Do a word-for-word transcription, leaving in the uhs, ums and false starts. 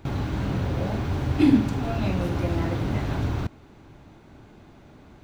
ว่าไงมึงเจออะไร